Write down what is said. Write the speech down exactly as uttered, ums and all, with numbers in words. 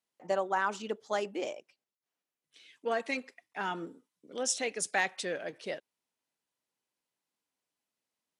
that allows you to play big? Well, I think um, let's take us back to a kid.